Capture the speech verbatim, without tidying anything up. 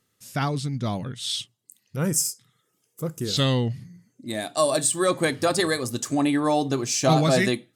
thousand dollars. Nice. Fuck yeah. So... Yeah. Oh, just real quick, Daunte Wright was the twenty-year-old that was shot oh, was by he? the...